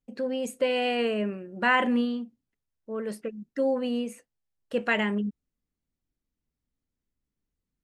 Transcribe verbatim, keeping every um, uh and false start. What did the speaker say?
¿Tuviste mm, Barney o los Teletubbies? Que para mí,